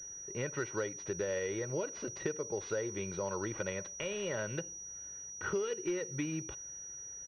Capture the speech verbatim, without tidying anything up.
interest rates today, and what's the typical savings on a refinance, and could it be